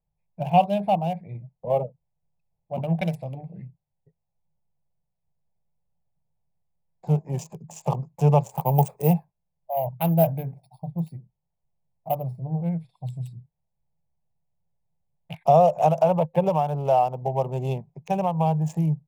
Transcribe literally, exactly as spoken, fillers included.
الحوار ده ينفع معايا في ايه؟ حوار ولا ممكن استخدمه في ايه؟ ت- يست- تستخد... تقدر تستخدمه في ايه؟ اه عندك ب- في تخصصي، اقدر استخدمه في ايه في تخصصي؟ اه انا انا بتكلم عن ال... عن المبرمجين، بتكلم عن المهندسين.